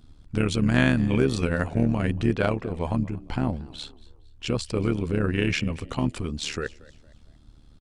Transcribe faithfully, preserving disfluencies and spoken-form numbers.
There's a man lives there whom I did out of a hundred pounds. Just a little variation of the confidence trick.